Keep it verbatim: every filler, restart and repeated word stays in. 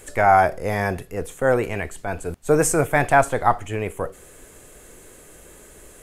Uh, and it's fairly inexpensive. So this is a fantastic opportunity for